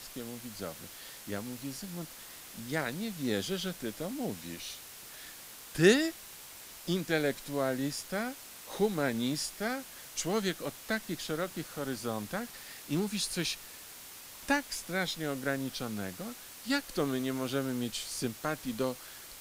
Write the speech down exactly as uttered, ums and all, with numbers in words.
swojemu widzowi. Ja mówię, Zygmunt, ja nie wierzę, że ty to mówisz. Ty, intelektualista, humanista, człowiek o takich szerokich horyzontach i mówisz coś tak strasznie ograniczonego, jak to my nie możemy mieć sympatii do